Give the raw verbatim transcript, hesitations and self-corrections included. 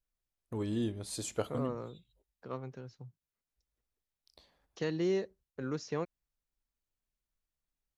Oui, c'est super connu. Ah, grave intéressant. Quel est l'océan?